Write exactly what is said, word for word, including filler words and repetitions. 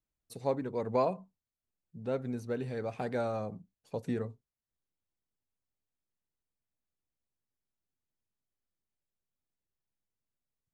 صحابي نبقى أربعة. ده بالنسبة لي هيبقى حاجة خطيرة.